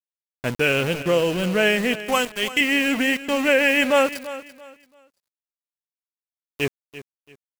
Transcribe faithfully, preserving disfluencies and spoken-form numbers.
and then grow in rage when they hear Ignoramus.